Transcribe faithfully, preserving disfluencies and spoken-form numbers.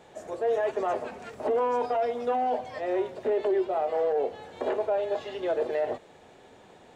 ごせんえん入ってます。その会員の、えー、一定というか、あのその会員の指示にはですね、